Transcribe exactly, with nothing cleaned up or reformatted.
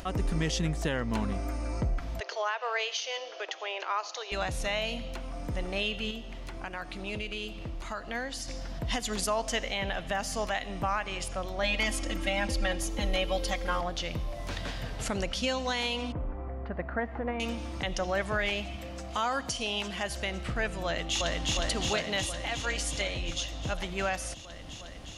at the commissioning ceremony. The collaboration between Austal U S A, the Navy, and our community partners has resulted in a vessel that embodies the latest advancements in naval technology. From the keel laying to the christening and delivery, our team has been privileged to witness every stage of the U S